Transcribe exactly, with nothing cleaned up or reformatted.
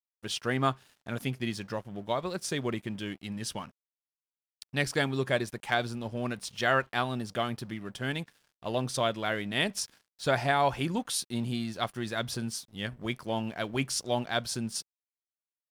a streamer, and I think that he's a droppable guy, but let's see what he can do in this one. Next game we look at is the Cavs and the Hornets. Jarrett Allen is going to be returning alongside Larry Nance. So how he looks in his after his absence, yeah, week long, a weeks long absence